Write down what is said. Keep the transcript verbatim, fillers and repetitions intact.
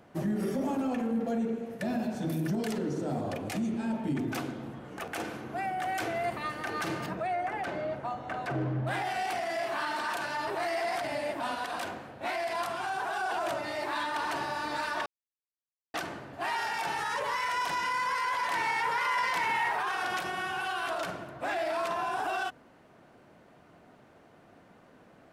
Come on out, everybody, dance and enjoy yourselves. Be happy.